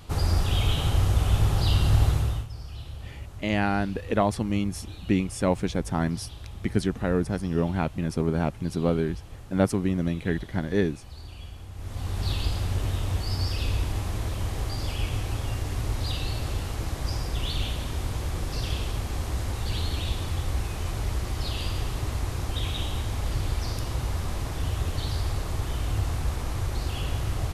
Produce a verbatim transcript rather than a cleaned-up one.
And it also means being selfish at times because you're prioritizing your own happiness over the happiness of others. And that's what being the main character kind of is.